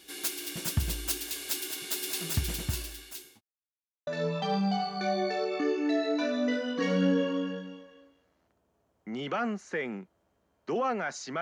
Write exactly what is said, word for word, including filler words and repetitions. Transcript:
にばん線ドアが閉ま